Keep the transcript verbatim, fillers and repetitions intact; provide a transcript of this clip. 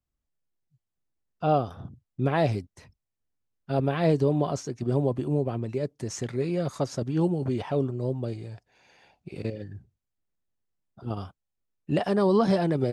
اه معاهد. اه معاهد، هم اصلا كده هم بيقوموا بعمليات سريه خاصه بيهم، وبيحاولوا ان هم ي... ي... اه لا انا والله انا